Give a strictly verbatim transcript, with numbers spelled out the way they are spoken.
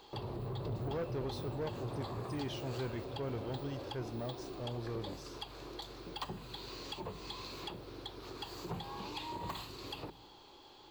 On pourra te recevoir pour t'écouter et échanger avec toi le vendredi treize mars à onze heures dix.